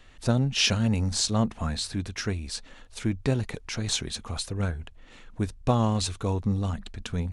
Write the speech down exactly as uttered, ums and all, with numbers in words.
sun shining slantwise through the trees, through delicate traceries across the road, with bars of golden light between.